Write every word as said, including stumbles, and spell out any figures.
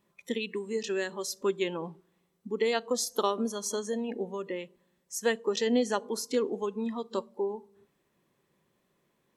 který důvěřuje Hospodinu. Bude jako strom zasazený u vody, své kořeny zapustil u vodního toku,